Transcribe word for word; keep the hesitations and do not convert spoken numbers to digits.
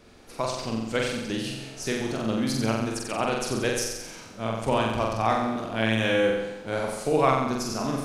fast schon wöchentlich sehr gute Analysen. Wir hatten jetzt gerade zuletzt äh, vor ein paar Tagen eine äh, hervorragende Zusammenfassung